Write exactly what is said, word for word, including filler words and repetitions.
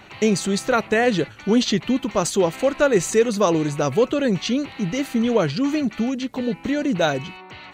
Em sua estratégia, o Instituto passou a fortalecer os valores da Votorantim e definiu a juventude como prioridade.